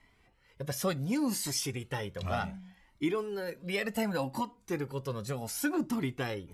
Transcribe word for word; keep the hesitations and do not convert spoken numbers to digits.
やっぱそういうニュース知りたいとか、はい、いろんなリアルタイムで起こってることの情報をすぐ取りたい。